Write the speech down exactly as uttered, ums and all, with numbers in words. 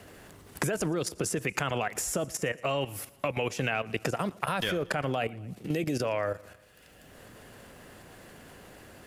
because that's a real specific kind of like subset of emotionality. Because I'm I yeah. feel kind of like niggas are